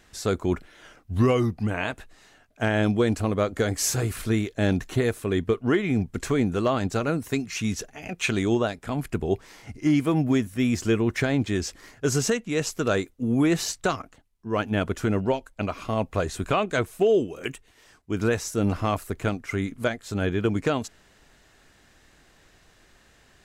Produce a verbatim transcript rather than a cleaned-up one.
so-called roadmap and went on about going safely and carefully. But reading between the lines, I don't think she's actually all that comfortable, even with these little changes. As I said yesterday, we're stuck right now between a rock and a hard place. We can't go forward with less than half the country vaccinated, and we can't